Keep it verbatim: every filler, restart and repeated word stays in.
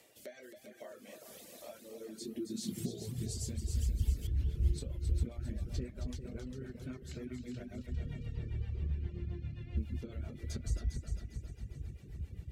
battery compartment uh, in order to do this full disassembly. So, so go ahead and take out whatever conversation you have. You can fill it out.